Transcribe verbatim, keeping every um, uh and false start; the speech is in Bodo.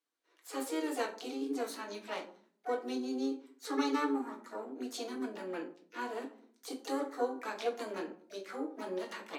सासे रोजाबगिरि हिनजावसानिफ्राय पद्मिनीनि समायना महरखौ मिथिनो मोनदोंमोन आरो चित्तौड़खौ गाग्लोबदोंमोन बेखौ मोननो थाखाय।